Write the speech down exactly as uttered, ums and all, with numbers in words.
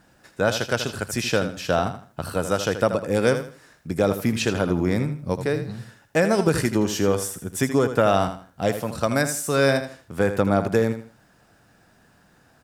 זה היה השקה של חצי שעה, הכרזה שהייתה בערב, בגלל הפים של הלווין, אוקיי? אין הרבה חידוש, יוס. הציגו את האייפון חמש עשרה ואת המעבדים.